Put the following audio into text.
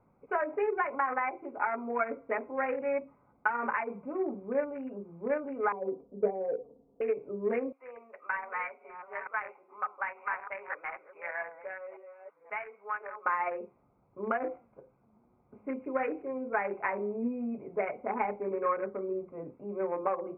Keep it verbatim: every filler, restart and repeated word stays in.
So it seems like my lashes are more separated. Um, I do really, really like that it lengthened my lashes, just like like my favorite mascara does. That is one of my must situations. Like, I need that to happen in order for me to even remotely